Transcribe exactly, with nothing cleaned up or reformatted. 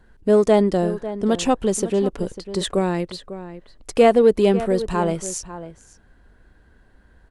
Mildendo, the metropolis of Lilliput, described, together with the Emperor's palace.